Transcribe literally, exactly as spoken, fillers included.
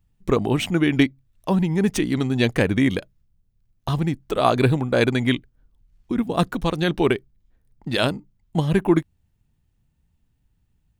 Promotion വേണ്ടി അവൻ ഇങ്ങനെ ചെയ്യുമെന്ന് ഞാൻ കരുതിയില്ല. അവന് ഇത്ര ആഗ്രഹമുണ്ടായിരുന്നെങ്കിൽ ഒരു വാക്ക് പറഞ്ഞാൽ പോരെ, ഞാൻ മാറിക്കൊടു